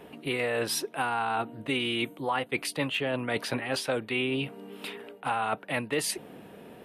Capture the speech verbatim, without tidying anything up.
is uh, the life extension makes an S O D, uh, and this